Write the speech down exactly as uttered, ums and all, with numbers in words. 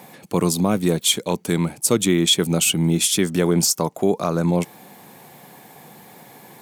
porozmawiać o tym, co dzieje się w naszym mieście, w Białymstoku, ale może